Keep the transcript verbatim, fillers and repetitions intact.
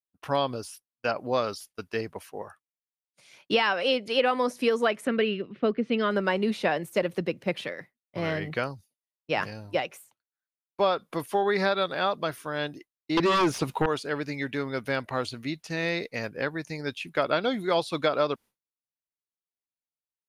promise that was the day before. Yeah, it it almost feels like somebody focusing on the minutia instead of the big picture. Well, there you And go. yeah, Yeah. yikes. But before we head on out, my friend, it is, of course, everything you're doing with Vampires and Vitae and everything that you've got. I know you've also got other